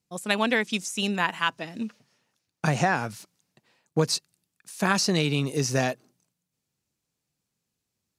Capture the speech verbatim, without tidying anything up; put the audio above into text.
And I wonder if you've seen that happen. I have. What's fascinating is that